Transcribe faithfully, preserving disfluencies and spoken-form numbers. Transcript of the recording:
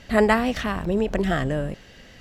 ทานได้ค่ะไม่มีปัญหาเลย